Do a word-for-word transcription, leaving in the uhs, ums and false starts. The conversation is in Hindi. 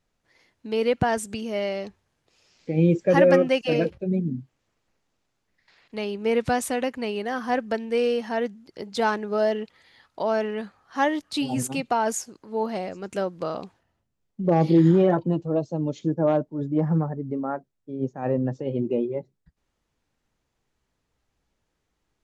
मेरे पास भी है। कहीं इसका हर जवाब बंदे के। सड़क तो नहीं? नहीं, मेरे पास सड़क नहीं है ना। हर बंदे, हर जानवर और हर हाँ चीज हाँ। के पास वो है, मतलब अ, बाप रे, ये आपने थोड़ा सा मुश्किल सवाल पूछ दिया, हमारे दिमाग की सारे नसें हिल गई है।